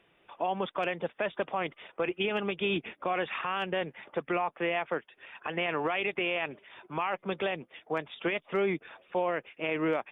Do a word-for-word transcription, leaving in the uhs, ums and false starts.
almost got into Festa Point, but Eamon McGee got his hand in to block the effort. And then right at the end, Mark McGlynn went straight through for Éire Rua.